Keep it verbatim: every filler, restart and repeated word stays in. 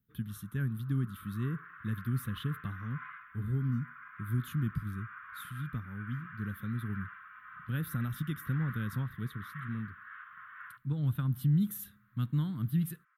Publicitaire, une vidéo est diffusée. La vidéo s'achève par un « Romy, veux-tu m'épouser ?» suivi par un « oui » de la fameuse Romy. Bref, c'est un article extrêmement intéressant à retrouver sur le site du Monde. Bon, on va faire un petit mix maintenant, un petit mix